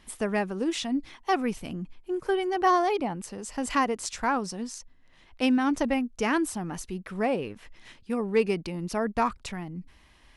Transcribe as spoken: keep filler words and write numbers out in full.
Since the revolution, everything, including the ballet dancers, has had its trousers. A mountebank dancer must be grave. Your rigadoons are doctrine.